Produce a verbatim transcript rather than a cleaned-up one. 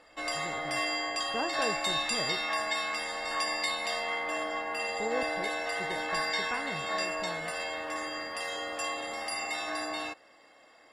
Don't go full tilt. Four ticks to get back to balance. Okay.